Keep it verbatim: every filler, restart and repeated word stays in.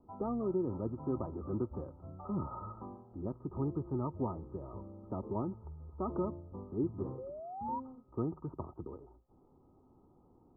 Download it and register by November fifth. The extra twenty percent off wine sale. Shop once, stock up, save big. Drink responsibly.